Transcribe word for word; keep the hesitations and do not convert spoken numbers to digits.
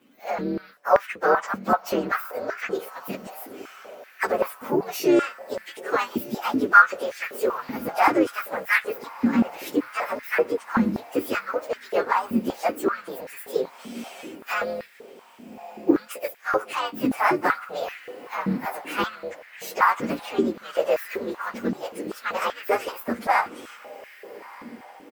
ähm, aufgebaut auf Blockchain, was immer Schließkonzept ist. Aber das Komische in Bitcoin ist die eingebaute Deflation. Also dadurch, dass man sagt, es gibt nur eine bestimmte Anzahl Bitcoin, gibt es ja notwendigerweise Deflation in diesem System. Ähm, und es braucht keine Zentralbank mehr. Ähm, also kein Staat oder König mehr, der das irgendwie kontrolliert. Und ich meine, eine Sache ist doch klar.